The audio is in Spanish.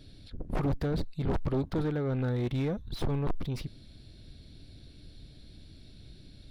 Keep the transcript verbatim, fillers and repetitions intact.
frutas y los productos de la ganadería son los principales